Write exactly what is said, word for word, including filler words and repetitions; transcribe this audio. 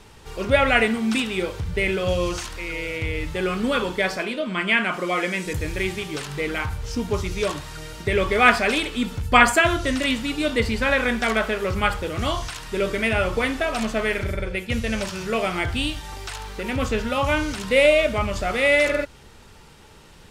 Os voy a hablar en un vídeo de los eh, de lo nuevo que ha salido. Mañana probablemente tendréis vídeo de la suposición de lo que va a salir. Y pasado tendréis vídeo de si sale rentable hacer los máster o no. De lo que me he dado cuenta. Vamos a ver de quién tenemos eslogan aquí. Tenemos eslogan de... Vamos a ver...